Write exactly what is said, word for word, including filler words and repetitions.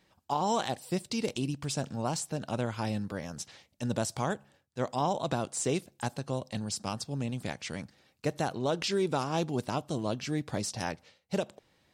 All at fifty to eighty percent less than other high-end brands. And the best part? They're all about safe, ethical, and responsible manufacturing. Get that luxury vibe without the luxury price tag. Hit up